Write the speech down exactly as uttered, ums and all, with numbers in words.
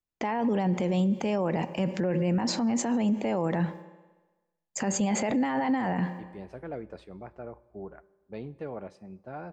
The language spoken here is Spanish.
Está durante veinte horas. El problema son esas veinte horas. O sea, sin hacer nada, Y nada. piensa que la habitación va a estar oscura. veinte horas sentada